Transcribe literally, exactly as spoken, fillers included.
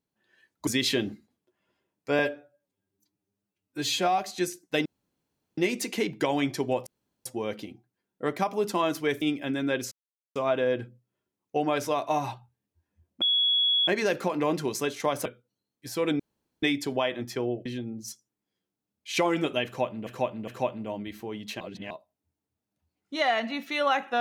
position. But the Sharks just, they need to keep going to what's working. There are a couple of times where thing, and then they decided almost like, oh, maybe they've cottoned on to us. Let's try something. You sort of need to wait until vision's shown that they've cottoned, cottoned, cottoned on before you change it out. Yeah, and do you feel like the